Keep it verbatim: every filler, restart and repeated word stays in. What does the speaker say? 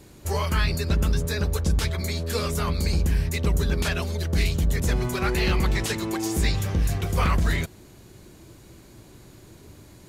Bro, I ain't in the understanding what you think of me, cause I'm me. It don't really matter who you be. You can't tell me what I am, I can't take it what you see. Define real.